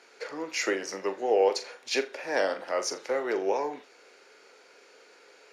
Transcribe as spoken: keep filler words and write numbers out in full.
countries in the world, Japan has a very long